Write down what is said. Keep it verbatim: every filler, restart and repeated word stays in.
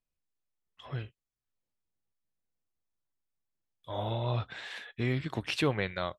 はい。ああ、えー、結構几帳面な